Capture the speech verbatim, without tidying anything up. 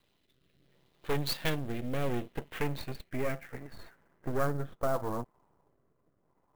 Prince Henry married the Princess Beatrice, the youngest Barbara.